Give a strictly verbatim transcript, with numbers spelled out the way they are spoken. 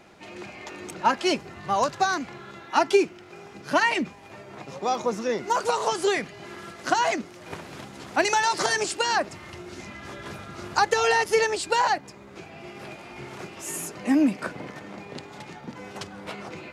אקי, מה עוד פעם? אקי, חיים! אנחנו כבר חוזרים. מה כבר חוזרים? חיים! אני מעלה אותך למשפט! אתה עולה אצלי למשפט! סעמיק.